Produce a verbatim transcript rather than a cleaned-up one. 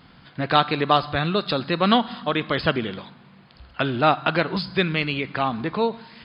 ने कहा कि लिबास पहन लो, चलते बनो और ये पैसा भी ले लो। अल्लाह, अगर उस दिन मैंने ये काम, देखो